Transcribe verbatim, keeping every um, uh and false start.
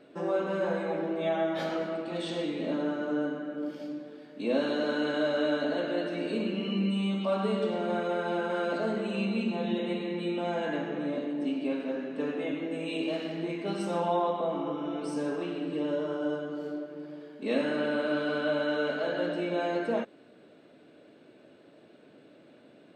ولا يغني عنك شيئا يا أبت إني قد جاءني من العلم ما لم يأتك فاتبعني أهدك صراطا سويا يا أبت لا تعلم